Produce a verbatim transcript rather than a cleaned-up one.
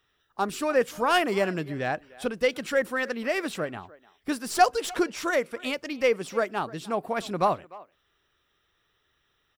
I'm sure they're trying to get him to do that so that they can trade for Anthony Davis right now. Because the Celtics could trade for Anthony Davis right now. There's no question about it.